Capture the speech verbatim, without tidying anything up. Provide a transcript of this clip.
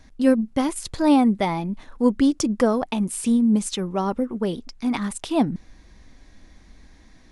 Your best plan, then, will be to go and see Mister Robert Waite and ask him.